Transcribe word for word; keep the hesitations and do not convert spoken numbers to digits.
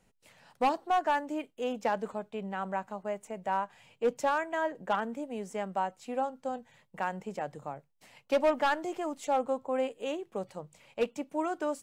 মহাত্মা গান্ধীর এই জাদুঘরটির নাম রাখা হয়েছে দ্য এটার্নাল গান্ধী মিউজিয়াম বা চিরন্তন গান্ধী জাদুঘর। কেবল গান্ধীকে উৎসর্গ করে এই প্রথম একটি পুরো